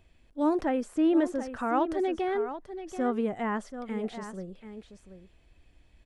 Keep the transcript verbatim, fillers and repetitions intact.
Won't I see Missus Carleton again? Sylvia asked anxiously.